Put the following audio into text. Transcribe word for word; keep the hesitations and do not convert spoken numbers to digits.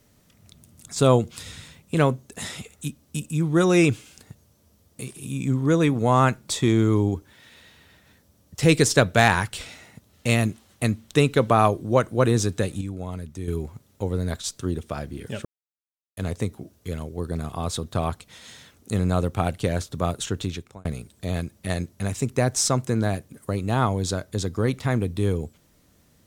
So, you know, you, you really, you really want to take a step back and and think about what, what is it that you want to do over the next three to five years. Yep. And I think, you know, we're going to also talk in another podcast about strategic planning. And, and, and I think that's something that right now is a, is a great time to do.